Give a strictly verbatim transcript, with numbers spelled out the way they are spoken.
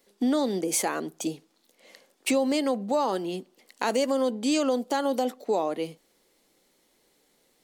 non dei santi. Più o meno buoni, avevano Dio lontano dal cuore.